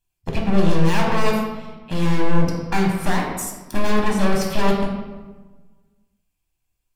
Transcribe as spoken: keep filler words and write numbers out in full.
the people we hang out with and our friends. You know, because those feel like